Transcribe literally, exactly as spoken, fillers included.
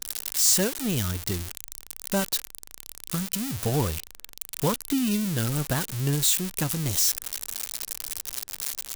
Certainly I do. But, my dear boy, what do you know about nursery governess?